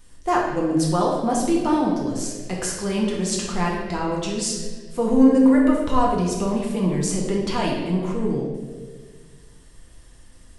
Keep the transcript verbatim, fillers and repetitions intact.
"That woman's wealth must be boundless," exclaimed aristocratic dowagers, for whom the grip of poverty's bony fingers had been tight and cruel.